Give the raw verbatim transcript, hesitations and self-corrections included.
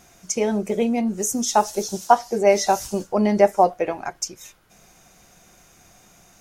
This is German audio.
humanitären Gremien, wissenschaftlichen Fachgesellschaften und in der Fortbildung aktiv.